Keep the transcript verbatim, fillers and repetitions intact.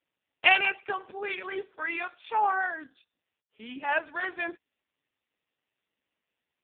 And it's completely free of charge. He has risen.